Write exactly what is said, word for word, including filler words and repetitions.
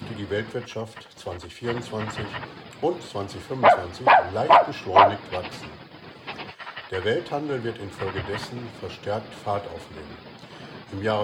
die die Weltwirtschaft zwanzig vierundzwanzig und zwanzig fünfundzwanzig leicht beschleunigt wachsen. Der Welthandel wird infolgedessen verstärkt Fahrt aufnehmen. Im Jahre